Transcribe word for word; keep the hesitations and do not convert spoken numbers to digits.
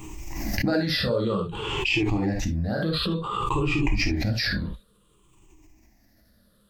ولی شایان شکایتی نداشت و کارشو تو شرکت شروع.